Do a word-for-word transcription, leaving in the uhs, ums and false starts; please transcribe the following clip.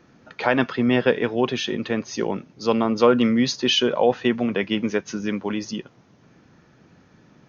hat keine primäre erotische Intention, sondern soll die mystische Aufhebung der Gegensätze symbolisieren.